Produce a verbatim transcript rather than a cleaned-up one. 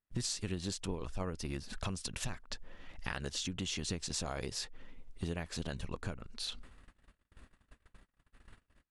This irresistible authority is a constant fact, and its judicious exercise is an accidental occurrence.